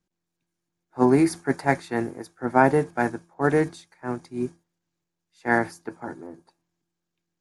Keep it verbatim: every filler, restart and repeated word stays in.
Police protection is provided by the Portage County Sheriff's Department.